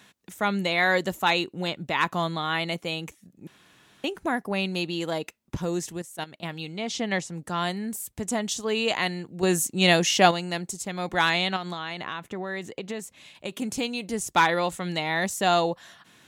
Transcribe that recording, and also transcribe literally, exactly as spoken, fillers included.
from there, the fight went back online. I think, I think Mark Wayne maybe like posed with some ammunition or some guns potentially and was, you know, showing them to Tim O'Brien online afterwards. It just, it continued to spiral from there. So